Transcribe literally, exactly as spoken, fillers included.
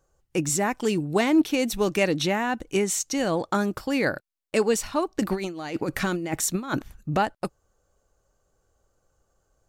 Exactly when kids will get a jab is still unclear. It was hoped the green light would come next month, but